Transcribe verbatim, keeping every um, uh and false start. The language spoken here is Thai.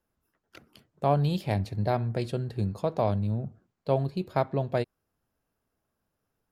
ตอนนี้แขนฉันดำไปจนถึงข้อต่อนิ้วตรงที่พับลงไป